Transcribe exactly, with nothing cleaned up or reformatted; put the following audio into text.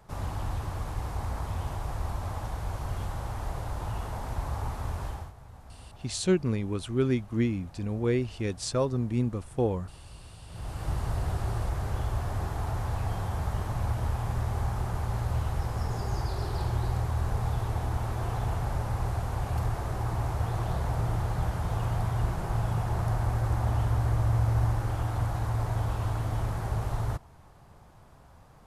He certainly was really grieved in a way he had seldom been before.